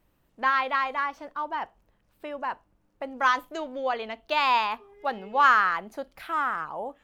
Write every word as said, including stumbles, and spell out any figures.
ได้ได้ได้ฉันเอาแบบฟิลแบบเป็นบรันช์ดูบัวเลยนะแกหวานหวานชุดขาว